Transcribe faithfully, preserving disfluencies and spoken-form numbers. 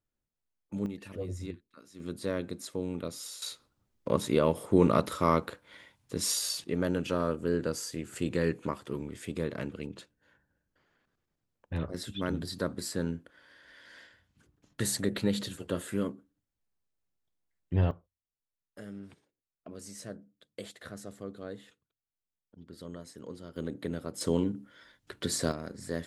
monetarisiert. Sie wird sehr gezwungen, dass aus ihr auch hohen Ertrag, dass ihr Manager will, dass sie viel Geld macht, irgendwie viel Geld einbringt. Ja, Weißt du, ich meine, dass stimmt. sie da ein bisschen, bisschen geknechtet wird dafür. Ja, Ähm, aber sie ist halt echt krass erfolgreich. Und besonders in unserer Generation gibt es ja sehr